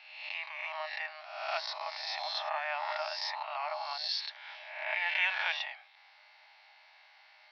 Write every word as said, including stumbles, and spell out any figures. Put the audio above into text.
Iemand in als organisationsfreier oder als säkularer Humanist reagieren könnte.